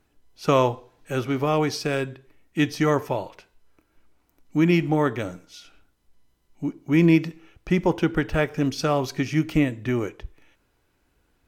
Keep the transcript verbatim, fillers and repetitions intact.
So, as we've always said, it's your fault. We need more guns. We need people to protect themselves because you can't do it.